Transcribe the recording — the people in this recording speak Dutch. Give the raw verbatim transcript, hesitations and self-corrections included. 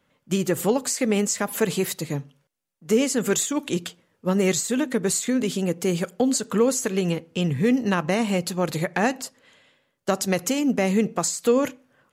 die de volksgemeenschap vergiftigen. Deze verzoek ik, wanneer zulke beschuldigingen tegen onze kloosterlingen in hun nabijheid worden geuit, dat meteen bij hun pastoor